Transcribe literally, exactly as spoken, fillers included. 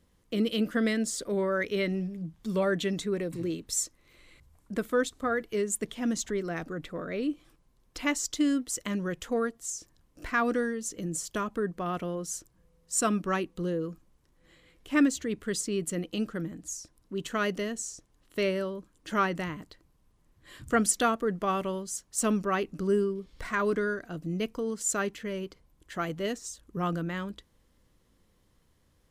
in increments or in large intuitive leaps. The first part is the chemistry laboratory. Test tubes and retorts, powders in stoppered bottles, some bright blue. Chemistry proceeds in increments. We try this, fail, try that. From stoppered bottles, some bright blue powder of nickel citrate, try this, wrong amount.